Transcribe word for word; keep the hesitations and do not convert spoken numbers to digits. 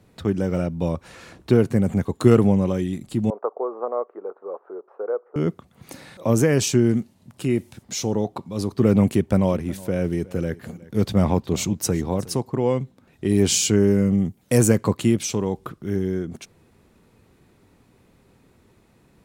hogy legalább a történetnek a körvonalai kibontakozzanak, illetve a főbb szereplők. Az első képsorok azok tulajdonképpen archív felvételek ötvenhatos utcai harcokról, és ezek a képsorok